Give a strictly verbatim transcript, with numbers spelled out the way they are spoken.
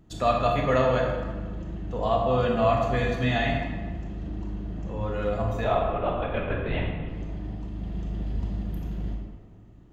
Stock काफ़ी बड़ा हुआ है, तो आप नॉर्थ वेल्स में आएँ और हमसे आप रब्ता कर सकते हैं।